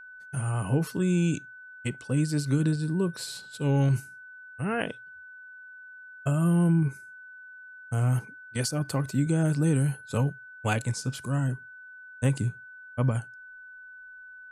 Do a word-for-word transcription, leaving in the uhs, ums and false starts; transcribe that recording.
Uh, hopefully it plays as good as it looks. So, all right. Um, uh, guess I'll talk to you guys later. So like and subscribe. Thank you. Bye-bye.